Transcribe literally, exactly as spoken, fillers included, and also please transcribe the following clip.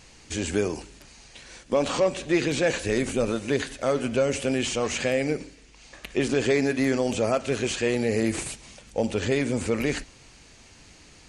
Jezus wil. Want God die gezegd heeft dat het licht uit de duisternis zou schijnen, is degene die in onze harten geschenen heeft om te geven verlicht